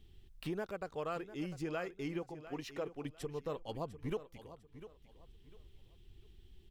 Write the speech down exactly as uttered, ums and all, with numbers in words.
কেনাকাটা করার এই জেলায় এই রকম পরিষ্কার পরিচ্ছন্নতার অভাব বিরক্তিকর।